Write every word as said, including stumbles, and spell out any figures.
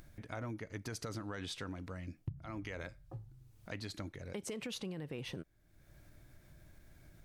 I don't get it. Just doesn't register in my brain. I don't get it. I just don't get it. It's interesting innovation.